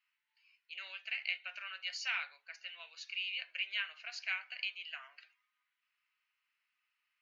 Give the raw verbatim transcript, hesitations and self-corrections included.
Inoltre è il patrono di Assago, Castelnuovo Scrivia, Brignano Frascata ed il Langres.